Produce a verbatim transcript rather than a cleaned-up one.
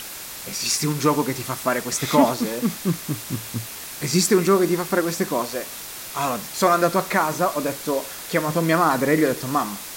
Esiste un gioco che ti fa fare queste cose? Esiste un gioco che ti fa fare queste cose? Allora, sono andato a casa, ho detto, ho chiamato mia madre e gli ho detto: mamma,